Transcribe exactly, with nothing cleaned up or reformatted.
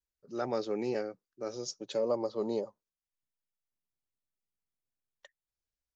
La Amazonía. ¿Has escuchado la Amazonía?